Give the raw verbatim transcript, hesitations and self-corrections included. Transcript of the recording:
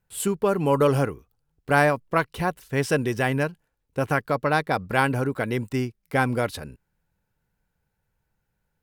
सुपरमोडलहरू प्राय प्रख्यात fashion designer तथा कपडाका ब्रान्डहरूका निम्ति काम गर्छन्।